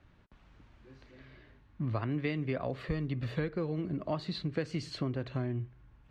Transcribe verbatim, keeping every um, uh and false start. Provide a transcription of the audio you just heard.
Wann werden wir aufhören, die Bevölkerung in Ossis und Wessis zu unterteilen?